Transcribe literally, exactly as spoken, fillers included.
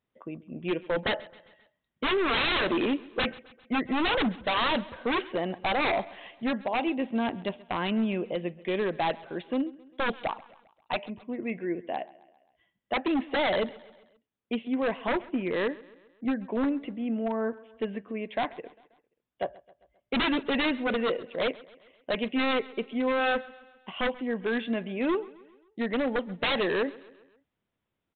being beautiful, but in reality, like, you're, you're not a bad person at all. Your body does not define you as a good or a bad person, full stop. I completely agree with that. That being said, if you are healthier, you're going to be more physically attractive. That, it is, it is what it is, right? Like, if you're, if you're a healthier version of you, you're going to look better